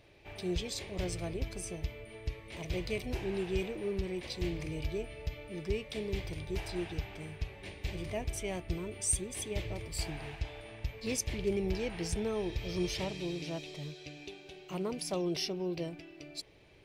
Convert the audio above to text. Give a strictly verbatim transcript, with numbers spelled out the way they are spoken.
Кенжеш Оразғали қызы ардагердің өнегелі өмірі кейінгілерге үлгі екенін тілге тиек етті. Редакция атынан сый-сияпат ұсынды. Ес білгенімде біздің ауыл жұмшар болып жатты. Анам сауыншы болды.